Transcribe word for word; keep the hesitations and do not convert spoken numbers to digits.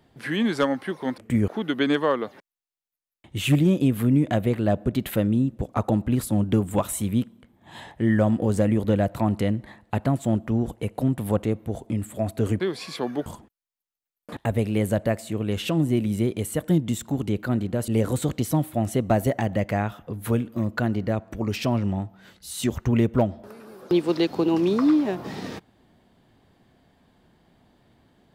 Puis nous avons pu compter beaucoup de bénévoles. Julien est venu avec la petite famille pour accomplir son devoir civique. L'homme aux allures de la trentaine attend son tour et compte voter pour une France de rupture. Aussi sur beaucoup. Avec les attaques sur les Champs-Élysées et certains discours des candidats, les ressortissants français basés à Dakar veulent un candidat pour le changement sur tous les plans. Au niveau de l'économie,